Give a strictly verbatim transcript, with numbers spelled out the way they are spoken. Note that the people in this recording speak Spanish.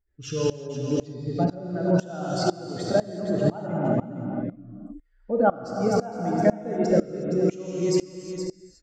Incluso te pasa una cosa así como extraña, ¿no? Pues madre mía. Otra más, y esta me encanta y esta me gusta mucho, y es